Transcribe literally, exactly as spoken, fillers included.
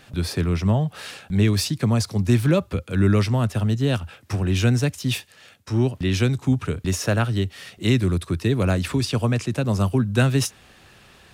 de ces logements, mais aussi comment est-ce qu'on développe le logement intermédiaire pour les jeunes actifs, pour les jeunes couples, les salariés. Et de l'autre côté, voilà, il faut aussi remettre l'État dans un rôle d'investissement.